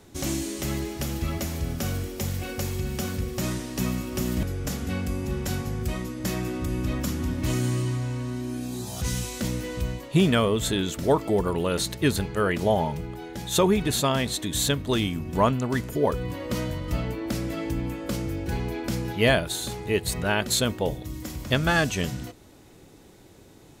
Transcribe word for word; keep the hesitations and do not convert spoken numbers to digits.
He knows his work order list isn't very long, so he decides to simply run the report. Yes, it's that simple. Imagine